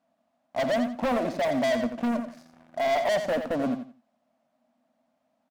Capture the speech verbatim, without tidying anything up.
A very quality song by The Kinks, uh, also covered